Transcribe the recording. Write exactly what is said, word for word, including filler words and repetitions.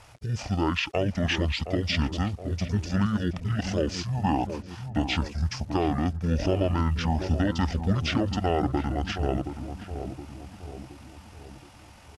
ongewijs auto's langs de kant zetten om te controleren op illegaal vuurwerk. Dat zegt Ruud Verkuilen, programmamanager geweld tegen politieambtenaren bij de Nationale.